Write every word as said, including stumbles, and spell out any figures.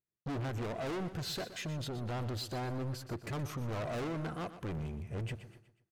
You have your own perceptions and understandings that come from your own upbringing, education.